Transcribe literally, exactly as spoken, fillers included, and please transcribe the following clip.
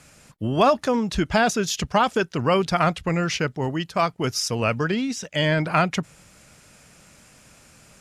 Welcome to Passage to Profit, the road to entrepreneurship, where we talk with celebrities and entrepreneurs